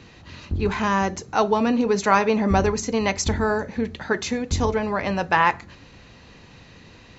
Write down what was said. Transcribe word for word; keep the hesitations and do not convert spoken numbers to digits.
You had a woman who was driving. Her mother was sitting next to her. Who, her two children were in the back.